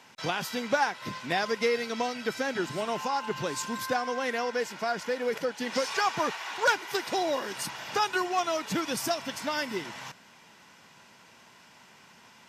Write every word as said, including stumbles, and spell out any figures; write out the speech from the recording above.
Blasting back, navigating among defenders, one oh five to play, swoops down the lane, elevates and fires fadeaway thirteen-foot jumper, rips the cords. Thunder one oh two, the Celtics ninety.